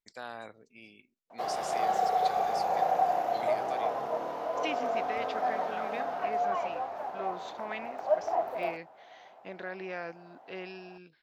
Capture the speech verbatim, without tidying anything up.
militar y no sé si has escuchado de eso, que es obligatorio. Sí, sí, sí, de hecho acá en Colombia es así. Los jóvenes, pues eh, en realidad el,